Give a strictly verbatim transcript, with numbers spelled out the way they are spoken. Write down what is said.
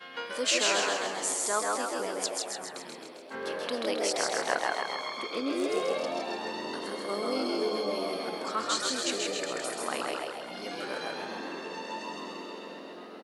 The Charlotte and a stealthy glance Captain Lake started up. The instinct of a lonely living man unconsciously drifting towards the light.